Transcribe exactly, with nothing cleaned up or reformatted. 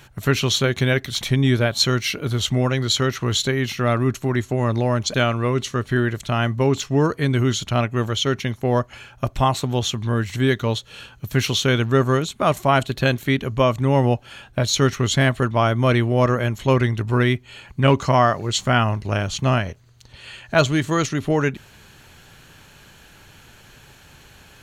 Officials say Connecticut continued that search this morning. The search was staged around Route forty-four and Lawrence Down roads for a period of time. Boats were in the Housatonic River searching for a possible submerged vehicles. Officials say the river is about five to ten feet above normal. That search was hampered by muddy water and floating debris. No car was found last night. As we first reported,